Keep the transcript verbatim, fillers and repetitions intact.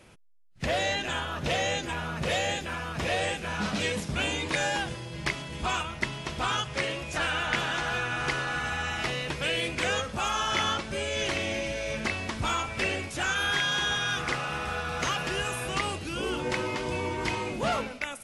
Hey now, hey now, hey now, hey now, it's finger pop, popping time. Finger popping, popping time. I feel so good. Woo!